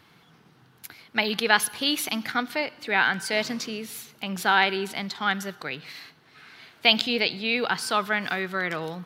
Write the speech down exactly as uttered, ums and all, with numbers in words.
May you give us peace and comfort through our uncertainties, anxieties, and times of grief. Thank you that you are sovereign over it all.